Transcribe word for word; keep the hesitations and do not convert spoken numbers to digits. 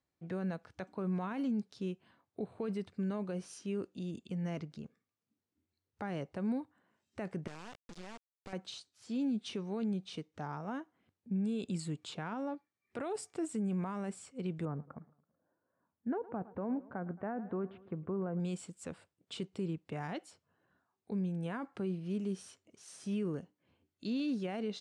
Ребенок такой маленький, уходит много сил и энергии. Поэтому тогда я почти ничего не читала, не изучала, просто занималась ребенком. Но потом, когда дочке было месяцев четыре-пять, у меня появились силы, и я решила